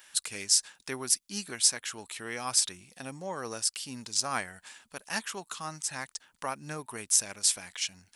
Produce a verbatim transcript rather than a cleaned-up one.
In this case, there was eager sexual curiosity and a more or less keen desire, but actual contact brought no great satisfaction.